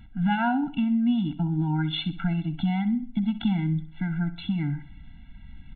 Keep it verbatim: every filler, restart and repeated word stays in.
Thou in me, O Lord, she prayed again and again through her tears.